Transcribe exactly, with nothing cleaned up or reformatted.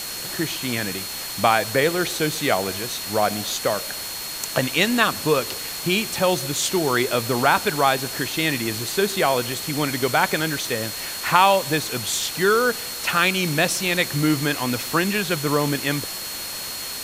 Christianity by Baylor sociologist Rodney Stark. And in that book, he tells the story of the rapid rise of Christianity. As a sociologist, he wanted to go back and understand how this obscure, tiny, messianic movement on the fringes of the Roman Empire